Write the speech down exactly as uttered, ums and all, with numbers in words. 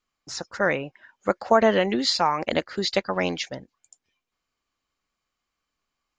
Sakuri recorded a new song in acoustic arrangement.